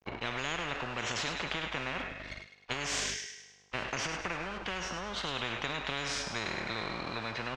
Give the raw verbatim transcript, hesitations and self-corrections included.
hablar o la conversación que quiere tener es hacer preguntas, ¿no? Sobre el tema a través de, lo, lo mencionamos